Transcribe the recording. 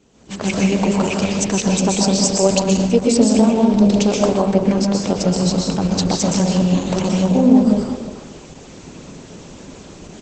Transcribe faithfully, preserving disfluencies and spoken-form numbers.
Karta wieków, który wskazał statusem społecznym. W wieku senioralnym dotyczy około piętnaście procent osób z pacjentami chorób ogólnych.